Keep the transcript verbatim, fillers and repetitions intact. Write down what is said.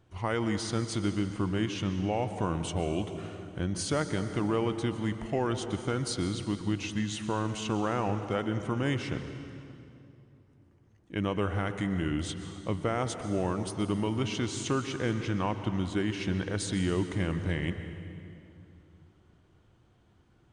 highly sensitive information law firms hold, and second, the relatively porous defenses with which these firms surround that information. In other hacking news, Avast warns that a malicious search engine optimization S E O campaign